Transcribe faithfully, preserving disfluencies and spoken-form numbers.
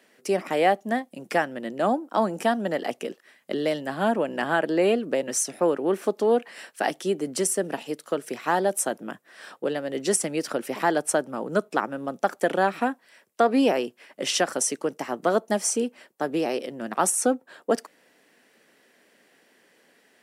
روتين حياتنا إن كان من النوم أو إن كان من الأكل، الليل نهار والنهار ليل بين السحور والفطور، فأكيد الجسم رح يدخل في حالة صدمة. ولما الجسم يدخل في حالة صدمة ونطلع من منطقة الراحة، طبيعي الشخص يكون تحت ضغط نفسي، طبيعي إنه نعصب وتكون